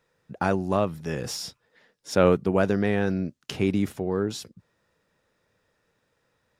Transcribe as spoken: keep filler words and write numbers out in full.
I love this. So the Weatherman K D fours